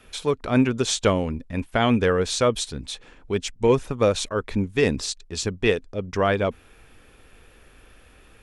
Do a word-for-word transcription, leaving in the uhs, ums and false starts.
looked under the stone and found there a substance which both of us are convinced is a bit of dried up